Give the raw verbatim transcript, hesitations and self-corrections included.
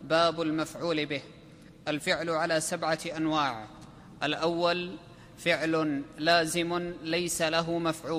باب المفعول به. الفعل على سبعة أنواع. الأول فعل لازم ليس له مفعول